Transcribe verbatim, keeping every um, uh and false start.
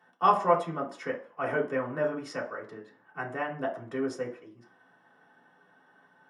After our two-month trip, I hope they will never be separated, and then let them do as they please.